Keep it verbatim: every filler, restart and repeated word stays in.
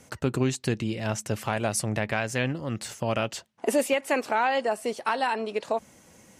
begrüßte die erste Freilassung der Geiseln und fordert: Es ist jetzt zentral, dass sich alle an die getroffenen